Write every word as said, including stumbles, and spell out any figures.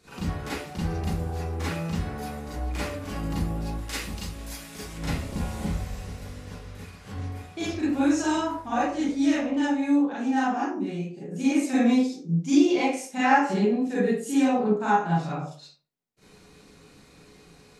Ich begrüße heute hier im Interview Alina Wannweg. Sie ist für mich die Expertin für Beziehung und Partnerschaft.